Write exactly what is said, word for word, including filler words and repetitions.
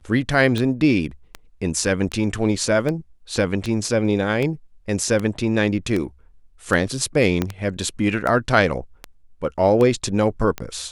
three times indeed, in seventeen twenty-seven, seventeen seventy-nine, and seventeen ninety-two. France and Spain have disputed our title, but always to no purpose.